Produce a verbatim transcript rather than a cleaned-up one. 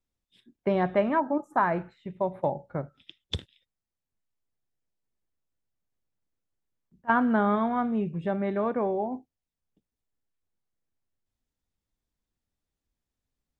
Tem até em alguns sites de fofoca. Tá não, amigo, já melhorou.